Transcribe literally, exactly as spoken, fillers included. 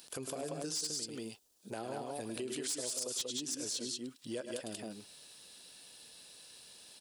Confide this to me now and give yourself such ease as you yet can.